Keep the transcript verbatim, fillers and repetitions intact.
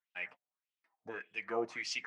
like the the go to secret